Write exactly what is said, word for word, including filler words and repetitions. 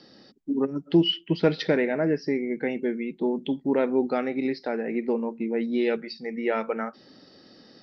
पूरा तू तू सर्च करेगा ना जैसे कहीं पे भी, तो तू पूरा वो गाने की लिस्ट आ जाएगी दोनों की, भाई ये अब इसने दिया बना।